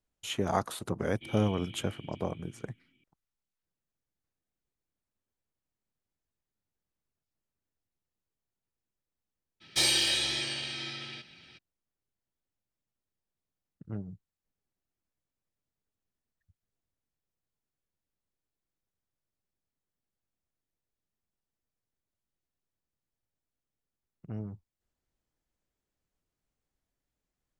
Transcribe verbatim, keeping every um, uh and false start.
ماشية عكس طبيعتها، ولا انت شايف الموضوع عامل ازاي؟ مم. مم.